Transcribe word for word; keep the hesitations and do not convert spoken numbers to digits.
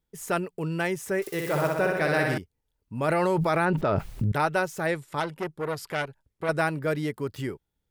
सन् उन्नाइस सय एकहत्तरका लागि मरणोपरान्त दादासाहेब फाल्के पुरस्कार प्रदान गरिएको थियो।